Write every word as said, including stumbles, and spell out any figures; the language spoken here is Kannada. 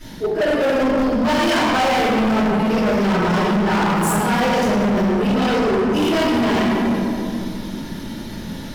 ಒಕ್ಕಲುಗಳು ತುಂಬಾನೇ ಅಪಾಯವನ್ನು ಗುರಿಗಳನ್ನ ಮಾಡುತ್ತಾ ಸಹಾಯಕ ಜನರನ್ನು